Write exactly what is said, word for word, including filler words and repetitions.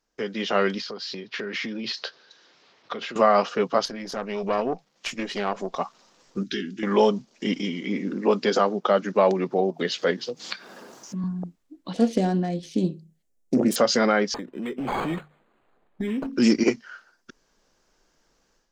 tu es déjà un licencié, tu es un juriste. Quand tu vas faire passer l'examen au barreau, tu deviens avocat de, de l'ordre, et, et, et l'ordre des avocats du barreau de Port-au-Prince, par exemple. Oh, ça, c'est en Haïti. Oui, ça, c'est en Haïti. Mais ici, oui. et, et,